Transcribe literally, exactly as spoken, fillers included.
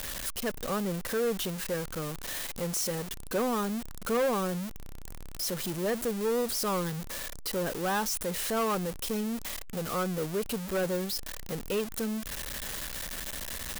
kept on encouraging Ferko and said, "Go on, go on." So he led the wolves on, till at last they fell on the king and on the wicked brothers, and ate them